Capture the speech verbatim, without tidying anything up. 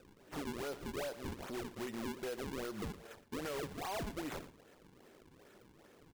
to the rest of that, we, we can do that anywhere. But, you know, all these